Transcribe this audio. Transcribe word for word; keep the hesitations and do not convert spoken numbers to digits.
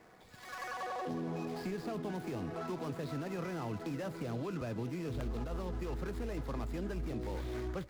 Cirsa Automoción, tu concesionario Renault y Dacia en Huelva, Bullidos al Condado, te ofrece la información del tiempo. Pues